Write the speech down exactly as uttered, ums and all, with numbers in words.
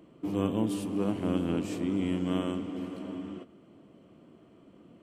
فأصبح هشيما